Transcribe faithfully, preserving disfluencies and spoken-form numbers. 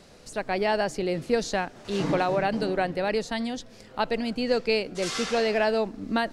Callada, silenciosa y colaborando durante varios años, ha permitido que del ciclo de grado